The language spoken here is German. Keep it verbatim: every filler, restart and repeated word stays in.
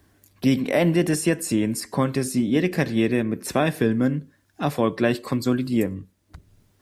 Gegen Ende des Jahrzehnts konnte sie ihre Karriere mit zwei Filmen erfolgreich konsolidieren.